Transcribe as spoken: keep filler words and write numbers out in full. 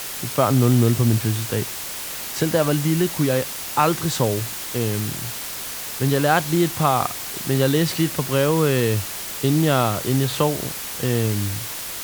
før nul nul på min fødselsdag. Selv da jeg var lille, kunne jeg aldrig sove. Øhm, men jeg lærte lige et par... Men jeg læste lige et par breve, øh, inden, jeg, inden jeg sov. Øhm,